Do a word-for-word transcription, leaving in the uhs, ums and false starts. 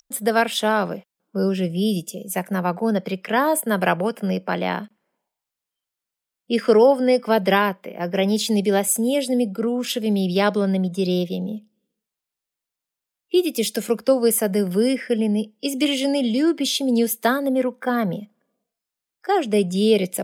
до Варшавы. Вы уже видите из окна вагона прекрасно обработанные поля. Их ровные квадраты, ограниченные белоснежными грушевыми и яблонными деревьями. Видите, что фруктовые сады выхолены и сбережены любящими неустанными руками. Каждая деревца